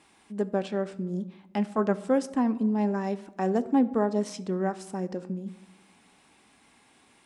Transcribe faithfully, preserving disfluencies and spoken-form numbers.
the better of me, and for the first time in my life, I let my brother see the rough side of me.